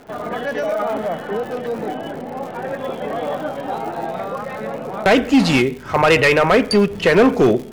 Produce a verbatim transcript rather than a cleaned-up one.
subscribe कीजिए हमारे dynamite news channel को